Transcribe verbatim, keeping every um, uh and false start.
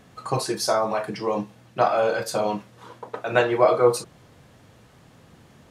percussive sound like a drum, not a, a tone. And then you want to go to